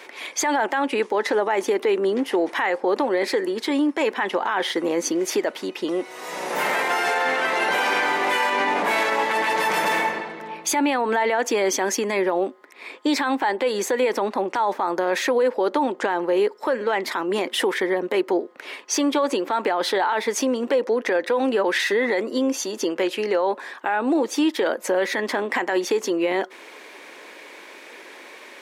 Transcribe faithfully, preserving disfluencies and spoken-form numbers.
香港当局驳斥了外界对民主派活动人士黎智英被判处二十年刑期的批评。下面我们来了解详细内容。一场反对以色列总统到访的示威活动转为混乱场面，数十人被捕。新州警方表示，二十七名被捕者中有十人因袭警被拘留，而目击者则声称看到一些警员